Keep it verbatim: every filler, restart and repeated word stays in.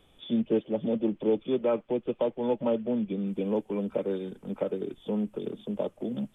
simțesc la modul propriu, dar pot să fac un loc mai bun din, din locul în care, în care sunt, sunt acum.